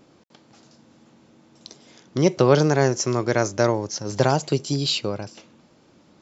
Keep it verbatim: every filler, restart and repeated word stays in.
мне тоже нравится много раз здороваться здравствуйте еще раз